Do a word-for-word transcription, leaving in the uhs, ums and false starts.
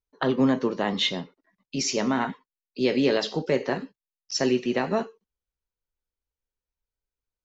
alguna tardanxa, i si a mà hi havia l'escopeta, se li tirava.